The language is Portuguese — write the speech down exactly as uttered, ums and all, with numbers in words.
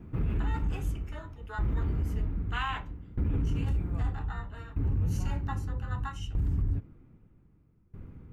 Ah, esse campo do amor que você pare, você passou pela paixão.